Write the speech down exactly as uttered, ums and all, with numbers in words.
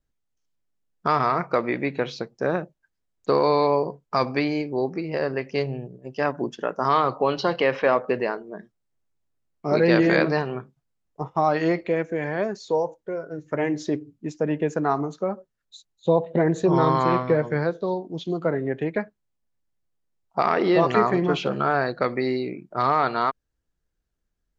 हाँ हाँ, कभी भी कर सकते हैं। तो अभी वो भी है, लेकिन मैं क्या पूछ रहा था, हाँ कौन सा कैफे आपके ध्यान में है? कोई अरे ये कैफे है ध्यान में? हाँ, एक कैफे है सॉफ्ट फ्रेंडशिप, इस तरीके से नाम है उसका। सॉफ्ट फ्रेंडशिप नाम से एक कैफे हाँ है, तो उसमें करेंगे, ठीक है। हाँ, ये काफी नाम तो फेमस है। सुना है कभी। हाँ नाम